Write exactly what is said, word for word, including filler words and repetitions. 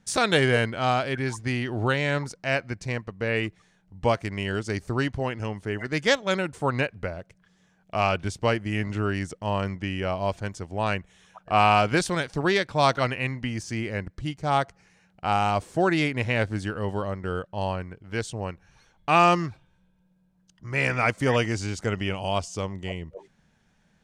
Sunday, then, uh, it is the Rams at the Tampa Bay Buccaneers, a three-point home favorite. They get Leonard Fournette back, uh, despite the injuries on the uh, offensive line. Uh, this one at three o'clock on N B C and Peacock. Uh, forty-eight and a half is your over-under on this one. Um, man, I feel like this is just going to be an awesome game.